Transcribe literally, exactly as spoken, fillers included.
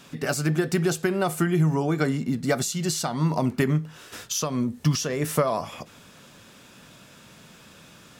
Altså det bliver, det bliver spændende at følge Heroic, og jeg vil sige det samme om dem, som du sagde før.